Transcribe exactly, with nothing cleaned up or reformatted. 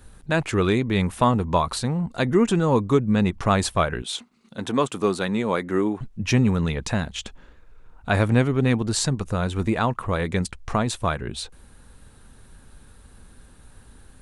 Naturally, being fond of boxing, I grew to know a good many prize fighters, and to most of those I knew I grew genuinely attached. I have never been able to sympathize with the outcry against prize fighters.